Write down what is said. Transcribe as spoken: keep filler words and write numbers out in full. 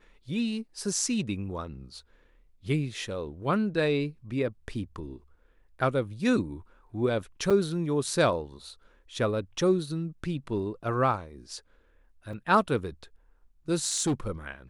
ye seceding ones, ye shall one day be a people. Out of you who have chosen yourselves shall a chosen people arise, and out of it the Superman.